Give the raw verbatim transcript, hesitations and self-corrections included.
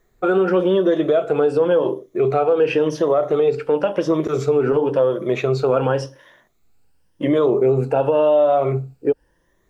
vendo um joguinho da Liberta, mas, ô, meu, eu tava mexendo no celular também, tipo, não tava prestando muita atenção no jogo, eu tava mexendo no celular mais. E, meu, eu tava.